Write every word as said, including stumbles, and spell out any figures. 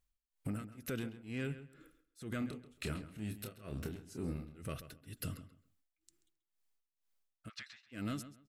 Och när han tittade ner såg han dockan flyta alldeles under vattenytan. Han tyckte genast